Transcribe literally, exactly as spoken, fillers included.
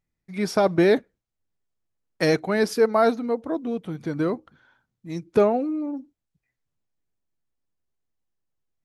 conseguir saber é conhecer mais do meu produto, entendeu? Então,